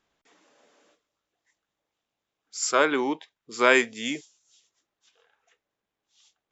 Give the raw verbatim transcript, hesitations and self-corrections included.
салют зайди